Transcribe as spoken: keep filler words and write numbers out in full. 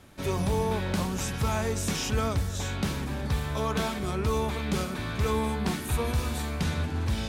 De hoch aus weiße Schloss oder malorende Blumenfuß.